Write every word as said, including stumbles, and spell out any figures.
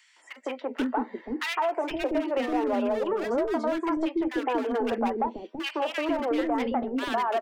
சிரிச்சுட்டு